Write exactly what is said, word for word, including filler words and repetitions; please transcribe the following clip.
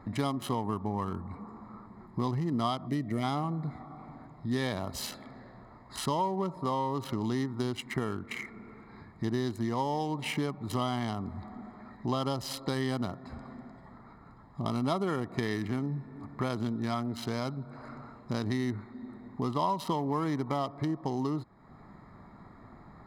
jumps overboard. Will he not be drowned? Yes. So with those who leave this church. It is the old ship Zion. Let us stay in it. On another occasion, President Young said that he was also worried about people losing